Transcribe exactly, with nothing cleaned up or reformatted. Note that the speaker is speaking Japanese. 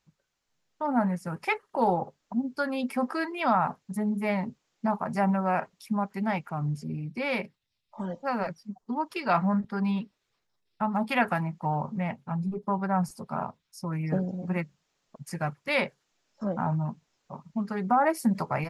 そうなんですよ。結構、本当に曲には全然、なんかジャンルが決まってない感じで、はい。ただ、動きが本当に、あの、明らかにこうね、あの、ヒップホップダンスとか、そういうブレうん。イクと違って、はい。あの、本当にバーレッスンとかや